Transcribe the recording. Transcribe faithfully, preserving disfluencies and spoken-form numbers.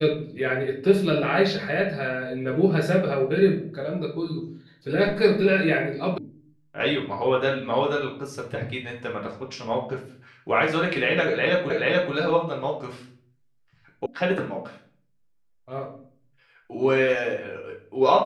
يعني الطفله اللي عايشه حياتها ان ابوها سابها وهرب والكلام ده كله، في الاخر طلع يعني الاب. ايوه، ما هو ده ما هو ده اللي القصه بتحكيه، ان انت ما تاخدش موقف. وعايز اقول لك العيله العيله كل العيله كلها واخده الموقف، خدت الموقف. اه و... وأب